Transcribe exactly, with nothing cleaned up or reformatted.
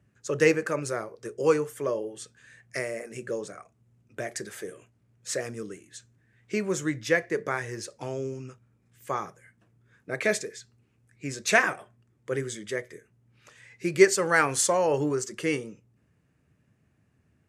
So David comes out, the oil flows, and he goes out back to the field. Samuel leaves. He was rejected by his own father. Now catch this. He's a child, but he was rejected. He gets around Saul, who is the king,